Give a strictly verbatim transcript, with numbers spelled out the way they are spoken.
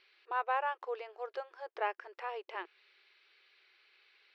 माबा रांखौ लेंहरदों होत्रा खोन्थाहैथां।